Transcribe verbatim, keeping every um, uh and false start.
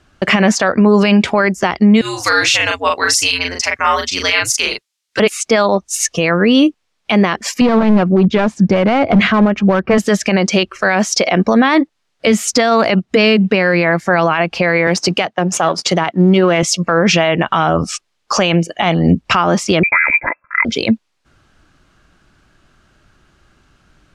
to kind of start moving towards that new version of what we're seeing in the technology landscape. But it's still scary. And that feeling of we just did it and how much work is this going to take for us to implement is still a big barrier for a lot of carriers to get themselves to that newest version of claims and policy and technology.